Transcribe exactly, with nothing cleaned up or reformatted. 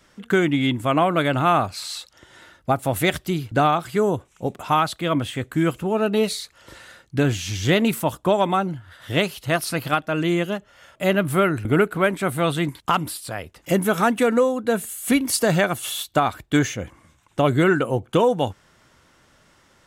Königin van Ouwling en Haas, wat voor veertien dagen op Haaskermis gekürt worden is. De Jennifer Korman recht herzlich gratuleren en hem veel geluk wensen voor zijn ambtstijd. En we gaan je nu de finste herfstdag tussen, de gulden oktober.